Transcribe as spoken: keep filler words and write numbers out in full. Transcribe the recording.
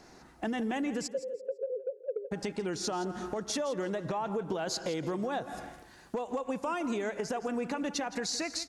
And then many descendants of particular son or children that God would bless Abram with. Well, what we find here is that when we come to chapter six,